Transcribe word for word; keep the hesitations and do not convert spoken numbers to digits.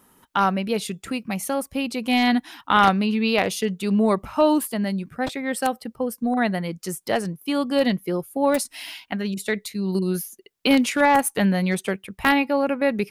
Uh, maybe I should tweak my sales page again. Uh, maybe I should do more posts, and then you pressure yourself to post more, and then it just doesn't feel good and feel forced. And then you start to lose interest, and then you start to panic a little bit because